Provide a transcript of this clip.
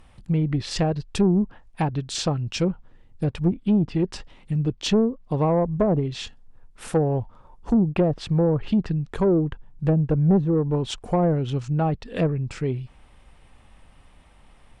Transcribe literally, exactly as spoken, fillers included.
It may be said too, added Sancho, that we eat it in the chill of our bodies, for who gets more heat and cold than the miserable squires of knight-errantry?